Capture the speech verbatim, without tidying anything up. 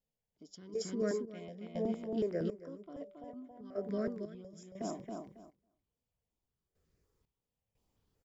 The Chinese one moved in the local platform while Bond fell.